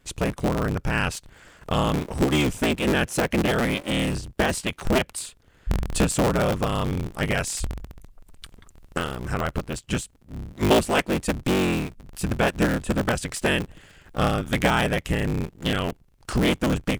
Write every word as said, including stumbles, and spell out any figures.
He's played corner in the past. Um, who do you think in that secondary is best equipped to sort of, um, I guess, um, how do I put this? Just most likely to be to the be- their, to their best extent, uh, the guy that can, you know, create those big